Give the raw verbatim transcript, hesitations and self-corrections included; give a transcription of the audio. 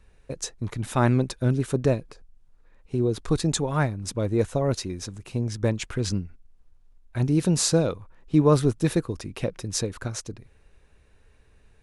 yet in confinement only for debt. He was put into irons by the authorities of the King's Bench prison, and even so he was with difficulty kept in safe custody.